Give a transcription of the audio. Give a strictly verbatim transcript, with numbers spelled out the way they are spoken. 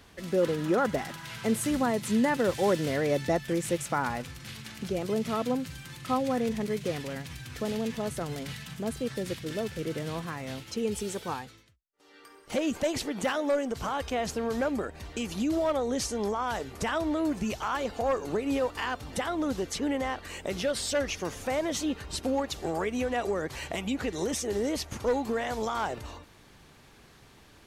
building your bet and see why it's never ordinary at Bet three sixty-five. Gambling problem? Call one eight hundred gambler. twenty-one plus only. Must be physically located in Ohio. T and C's apply. Hey, thanks for downloading the podcast. And remember, if you want to listen live, download the iHeartRadio app, download the TuneIn app, and just search for Fantasy Sports Radio Network. And you can listen to this program live.